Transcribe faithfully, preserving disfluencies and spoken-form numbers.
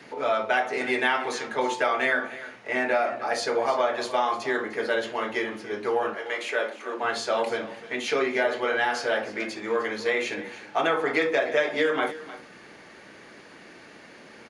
uh, back to Indianapolis and coach down there. And uh, I said, well, how about I just volunteer, because I just want to get into the door and make sure I can prove myself and, and show you guys what an asset I can be to the organization. I'll never forget that that year, my